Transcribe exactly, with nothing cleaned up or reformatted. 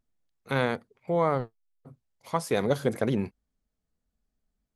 อ่าพวกข้อเสียมันก็คือการได้ยิน